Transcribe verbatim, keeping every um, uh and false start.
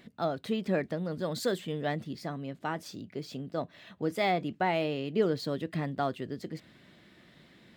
呃 Twitter 等等这种社群软体上面发起一个行动。我在礼拜六的时候就看到，觉得这个